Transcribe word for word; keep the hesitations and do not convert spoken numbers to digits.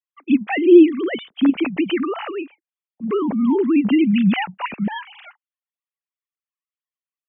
и полей властитель пятиглавый был новый для меня Парнас.